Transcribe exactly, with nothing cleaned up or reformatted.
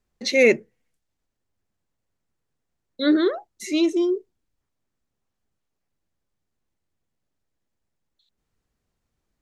Che, ujú, sí, sí.